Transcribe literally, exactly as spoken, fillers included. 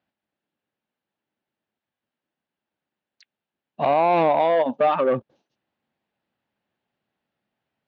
آه، آه، فاهمك.